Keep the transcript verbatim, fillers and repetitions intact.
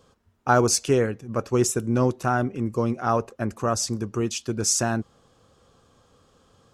I was scared, but wasted no time in going out and crossing the bridge to the sand.